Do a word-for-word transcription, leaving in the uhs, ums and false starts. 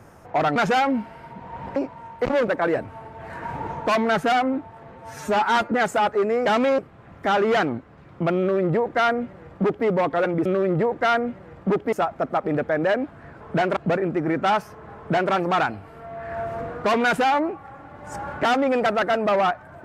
orang Komnas H A M, ini untuk kalian. Komnas H A M, saatnya saat ini kami kalian menunjukkan bukti bahwa kalian bisa menunjukkan bukti tetap independen dan berintegritas dan transparan. Komnas H A M, kami ingin katakan bahwa